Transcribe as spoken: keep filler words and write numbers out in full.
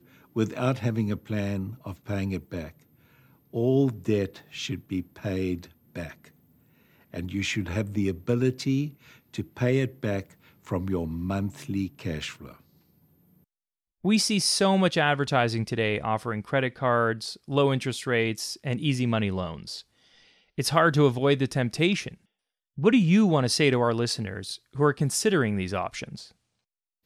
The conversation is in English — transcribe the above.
without having a plan of paying it back. All debt should be paid back, and you should have the ability to pay it back from your monthly cash flow. We see so much advertising today offering credit cards, low interest rates, and easy money loans. It's hard to avoid the temptation. What do you want to say to our listeners who are considering these options?